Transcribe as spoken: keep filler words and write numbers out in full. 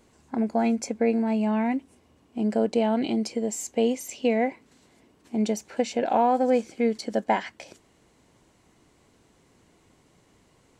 I'm going to bring my yarn and go down into the space here and just push it all the way through to the back.